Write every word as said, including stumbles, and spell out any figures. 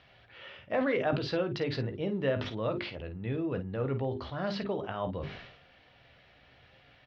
Every episode takes an in-depth look at a new and notable classical album.